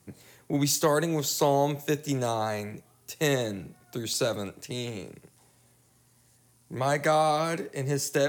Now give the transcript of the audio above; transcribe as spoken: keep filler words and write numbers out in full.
We'll be starting with Psalm fifty-nine, ten through seventeen. My God, in his steadfast